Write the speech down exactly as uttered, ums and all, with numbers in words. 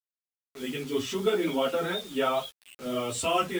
लेकिन जो sugar in water है या सॉल्ट